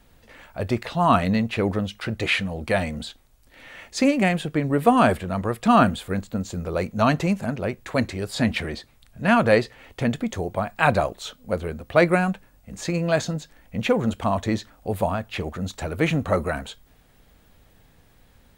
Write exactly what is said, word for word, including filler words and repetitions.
A decline in children's traditional games. Singing games have been revived a number of times, for instance in the late nineteenth and late twentieth centuries. Nowadays tend to be taught by adults, whether in the playground, in singing lessons, in children's parties or via children's television programmes.